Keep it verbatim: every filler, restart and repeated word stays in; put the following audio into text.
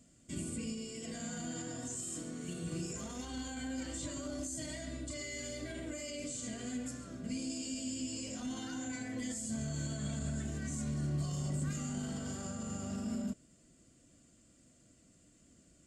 Feed us, we are the chosen generation, we are the sons of God.